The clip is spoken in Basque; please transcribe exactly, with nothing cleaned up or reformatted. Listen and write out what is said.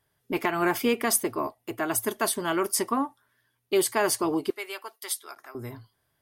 Mekanografia ikasteko eta lastertasuna lortzeko, euskarazko Wikipediako testuak daude.